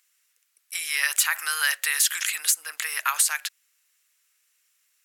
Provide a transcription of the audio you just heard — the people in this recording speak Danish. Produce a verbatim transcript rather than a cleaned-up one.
i takt med, at skyldkendelsen den blev afsagt.